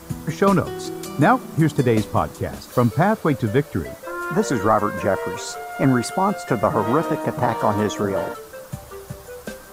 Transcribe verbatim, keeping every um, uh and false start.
Show notes. Now, here's today's podcast from Pathway to Victory. This is Robert Jeffress in response to the horrific attack on Israel.